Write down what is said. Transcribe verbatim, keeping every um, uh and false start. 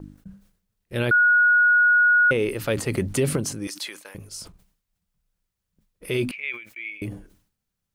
And I if I take a difference of these two things, A K would be